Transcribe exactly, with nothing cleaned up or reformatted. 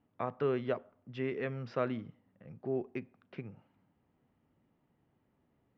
Arthur Yap, J M Sali, and Goh Eck Kheng.